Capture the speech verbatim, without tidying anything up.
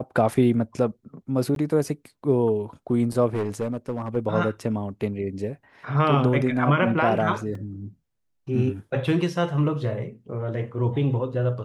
अब काफ़ी मतलब मसूरी तो ऐसे क्वींस ऑफ हिल्स है, मतलब वहाँ पे बहुत हाँ अच्छे माउंटेन रेंज है। तो हाँ, दो लाइक दिन आप हमारा वहीं पे प्लान था आराम से। हम्म। कि हम्म। बच्चों के साथ हम लोग जाए, लाइक रोपिंग बहुत ज्यादा